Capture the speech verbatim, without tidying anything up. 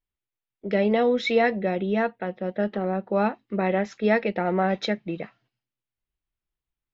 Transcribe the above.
Gai nagusiak garia, patata, tabakoa, barazkiak eta mahatsak dira.